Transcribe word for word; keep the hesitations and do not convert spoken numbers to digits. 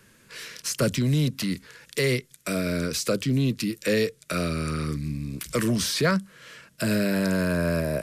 Stati Uniti e, uh, Stati Uniti e uh, Russia, uh,